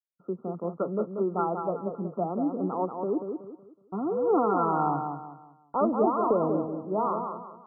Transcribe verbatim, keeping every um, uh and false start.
For example, so mystery vibes that you can bend in all shapes. Ah. Oh, yeah. Yeah.